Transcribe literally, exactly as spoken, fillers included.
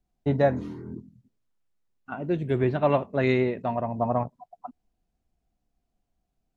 Dan nah, itu juga biasanya kalau lagi tongkrong-tongkrong.